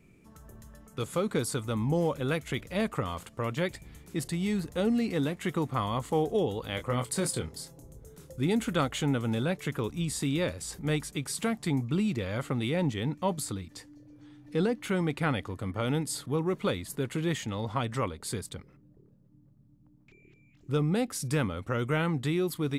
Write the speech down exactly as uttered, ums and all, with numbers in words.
The focus of the More Electric Aircraft project is to use only electrical power for all aircraft systems. The introduction of an electrical E C S makes extracting bleed air from the engine obsolete. Electromechanical components will replace the traditional hydraulic system. The M E X demo program deals with the